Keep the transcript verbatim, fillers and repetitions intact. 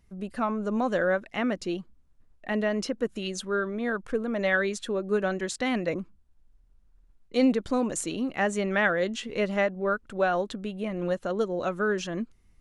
become the mother of amity, and antipathies were mere preliminaries to a good understanding. In diplomacy, as in marriage, it had worked well to begin with a little aversion,